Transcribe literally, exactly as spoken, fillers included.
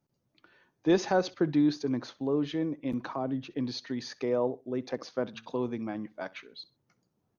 This has produced an explosion in cottage industry scale latex fetish clothing manufacturers.